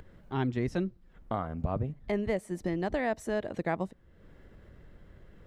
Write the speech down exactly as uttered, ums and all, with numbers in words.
I'm Jason. I'm Bobby. And this has been another episode of the Gravel...